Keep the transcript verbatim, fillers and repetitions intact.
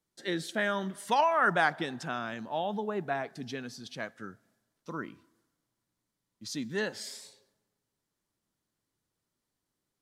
is found far back in time, all the way back to Genesis chapter three. You see, this